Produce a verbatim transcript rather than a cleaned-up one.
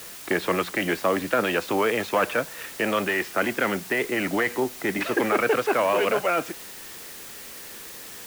que son los que yo he estado visitando. Ya estuve en Soacha, en donde está literalmente el hueco que hizo con una retroexcavadora.